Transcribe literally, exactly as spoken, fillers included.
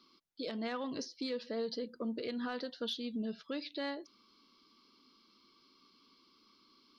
Die Ernährung ist vielfältig und beinhaltet verschiedene Früchte,